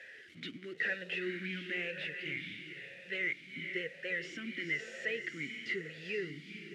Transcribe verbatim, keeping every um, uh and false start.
what kind of jewelry or bags you carry. There, that there's something that's sacred to you